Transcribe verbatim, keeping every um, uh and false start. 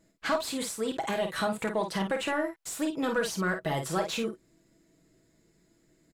Helps you sleep at a comfortable temperature? Sleep Number smart beds let you